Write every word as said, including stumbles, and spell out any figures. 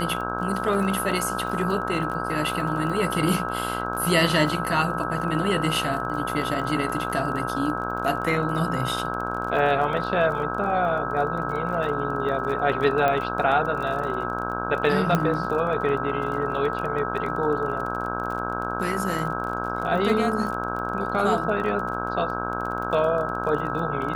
A gente muito provavelmente faria esse tipo de roteiro, porque eu acho que a mamãe não ia querer viajar de carro, o papai também não ia deixar a gente viajar direto de carro daqui até o Nordeste. É, realmente é muita gasolina e às vezes a estrada, né, e dependendo uhum. da pessoa, vai querer dirigir de noite, é meio perigoso, né. Pois é. Aí, pegar... no caso, eu só iria, só, só pode dormir